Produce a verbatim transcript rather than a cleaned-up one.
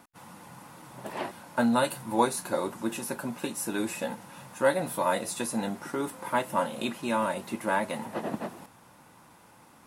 Unlike VoiceCode, which is a complete solution, Dragonfly is just an improved Python A P I to Dragon.